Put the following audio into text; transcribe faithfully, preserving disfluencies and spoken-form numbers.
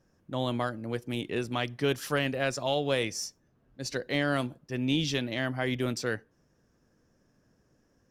Nolan Martin. With me is my good friend, as always, Mister Aram Denisian. Aram, how are you doing, sir?